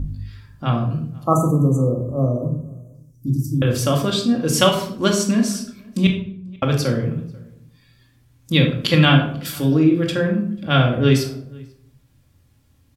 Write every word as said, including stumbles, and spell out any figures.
Um,他说的就是呃。Of selfishness, selflessness, habits are, you know, cannot fully return, uh, or at least